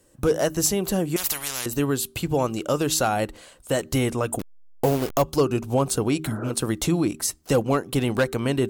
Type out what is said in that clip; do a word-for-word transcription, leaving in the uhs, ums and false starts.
But at the same time, you have to realize there was people on the other side that did like only uploaded once a week or once every two weeks that weren't getting recommended